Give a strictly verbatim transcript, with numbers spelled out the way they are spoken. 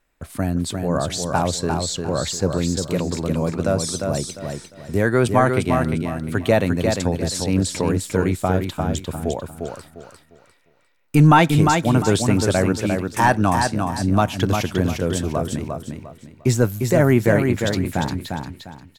friends or our spouses or our siblings get a little annoyed with us, like, like there goes Mark again, forgetting that he's told the same story thirty-five times before. In my case, one of those things that I repeat ad nauseum and much to the chagrin of those who love me is the very, very interesting fact